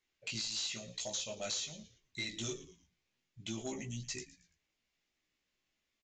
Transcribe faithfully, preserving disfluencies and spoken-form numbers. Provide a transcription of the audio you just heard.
acquisition, transformation, et deux, d'euros l'unité.